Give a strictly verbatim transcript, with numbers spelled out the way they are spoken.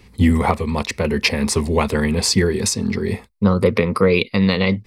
you have a much better chance of weathering a serious injury. No, they've been great. And then I